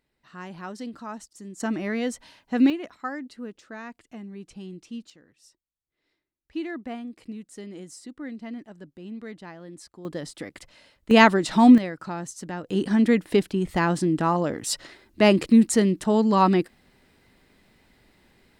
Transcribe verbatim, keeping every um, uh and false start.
High housing costs in some areas have made it hard to attract and retain teachers. Peter Bang-Knutson is superintendent of the Bainbridge Island School District. The average home there costs about eight hundred fifty thousand dollars. Bang-Knutson told lawmakers